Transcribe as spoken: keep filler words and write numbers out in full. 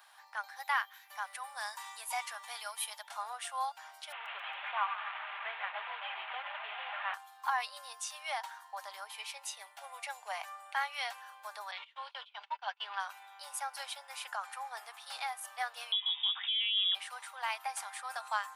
港科大、港中文也在准备留学的朋友说，这五所学校你被哪个录取都特别厉害。二一年七月，我的留学申请步入正轨，八月我的文书就全部搞定了。印象最深的是港中文的 P S 亮点语，没说出来但想说的话。